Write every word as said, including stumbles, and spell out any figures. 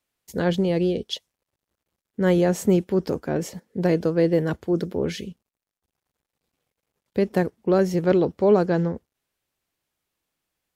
Snažnija riječ. Najjasniji putokaz da je dovede na put Božji. Petar ulazi vrlo polagano